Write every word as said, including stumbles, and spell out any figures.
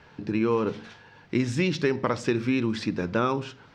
interior existem para servir os cidadãos,